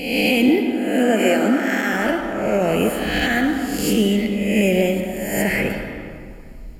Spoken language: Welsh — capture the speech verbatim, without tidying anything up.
newyddion ar roedd an un melyn sychu.